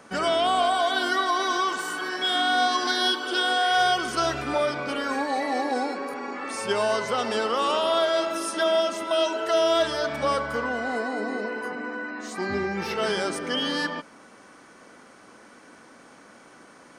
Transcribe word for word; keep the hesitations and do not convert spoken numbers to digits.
Краю смелый, дерзок мой трюк, все замирает, все смолкает вокруг, слушая скрип.